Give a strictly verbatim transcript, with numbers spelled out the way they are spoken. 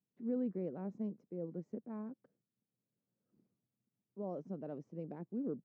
really great last night to be able to sit back. Well, it's not that I was sitting back. We were